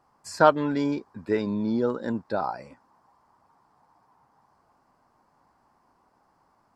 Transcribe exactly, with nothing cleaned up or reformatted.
Suddenly they kneel and die.